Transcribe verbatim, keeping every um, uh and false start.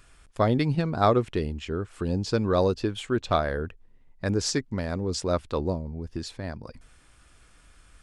Finding him out of danger, friends and relatives retired, and the sick man was left alone with his family.